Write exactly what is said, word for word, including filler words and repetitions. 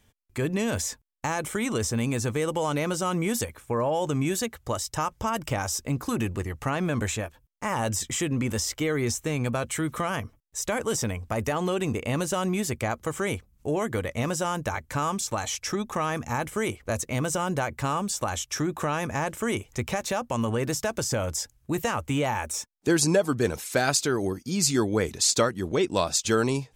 Good news. Ad-free listening is available on Amazon Music for all the music plus top podcasts included with your Prime membership. Ads shouldn't be the scariest thing about true crime. Start listening by downloading the Amazon Music app for free or go to amazon.com slash true crime ad free. That's amazon.com slash true crime ad free to catch up on the latest episodes without the ads. There's never been a faster or easier way to start your weight loss journey